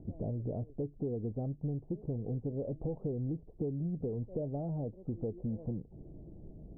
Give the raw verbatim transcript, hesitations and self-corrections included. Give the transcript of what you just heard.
ist einige Aspekte der gesamten Entwicklung unserer Epoche im Licht der Liebe und der Wahrheit zu vertiefen.